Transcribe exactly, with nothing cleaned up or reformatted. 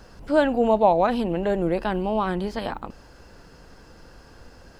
เพื่อนกูมาบอกว่าเห็นมันเดินอยู่ด้วยกันเมื่อวานที่สยาม